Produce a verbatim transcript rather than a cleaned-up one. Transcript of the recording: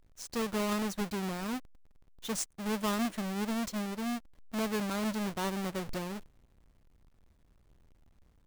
still go on as we do now? Just live on from meeting to meeting, never minding about another day?